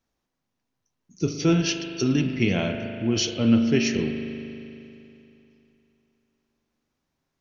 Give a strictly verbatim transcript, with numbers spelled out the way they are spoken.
The first Olympiad was unofficial.